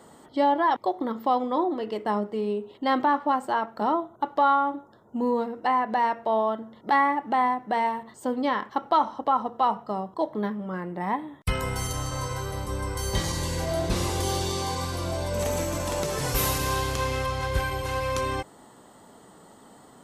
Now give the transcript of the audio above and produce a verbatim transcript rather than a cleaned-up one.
giờ ra cúc nặng phong nó mấy cái tàu thì nam ba khoa sạp có apong mùa ba ba pon ba ba ba sau nhà hấp bò hấp bò hấp bò có cúc nặng màn đá